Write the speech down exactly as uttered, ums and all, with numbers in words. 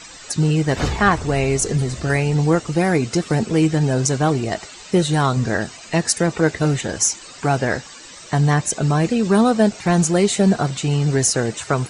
to me that the pathways in his brain work very differently than those of Elliot, his younger, extra precocious, brother. And that's a mighty relevant translation of gene research from